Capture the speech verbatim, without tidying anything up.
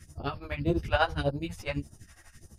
अब middle class आदमी